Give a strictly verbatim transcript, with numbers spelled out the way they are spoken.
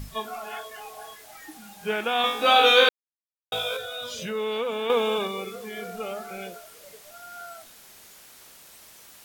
دلم داره شور میزنه